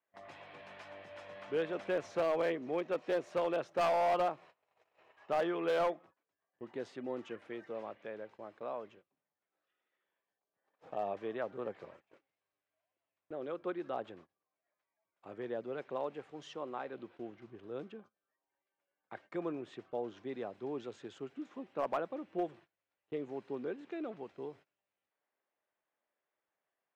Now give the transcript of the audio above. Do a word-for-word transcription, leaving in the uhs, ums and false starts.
Preste atenção, hein? Muita atenção nesta hora. Tá aí o Léo, porque a Simone tinha feito a matéria com a Cláudia. A vereadora Cláudia. Não, não é autoridade, não. A vereadora Cláudia é funcionária do povo de Uberlândia. A Câmara Municipal, os vereadores, os assessores, tudo trabalha para o povo. Quem votou neles e quem não votou.